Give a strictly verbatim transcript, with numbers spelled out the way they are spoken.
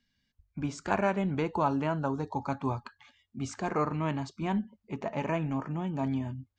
Bizkarraren beheko aldean daude kokatuak, bizkar-ornoen azpian eta errain-ornoen gainean.